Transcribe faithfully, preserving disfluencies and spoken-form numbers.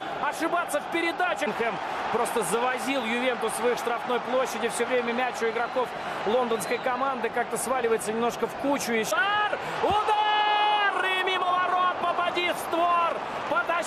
ошибаться в передаче. Просто завозил Ювентус в их штрафной площади. Все время мяч у игроков лондонской команды как-то сваливается немножко в кучу. И... Удар! И мимо ворот попади в створ! Потащи!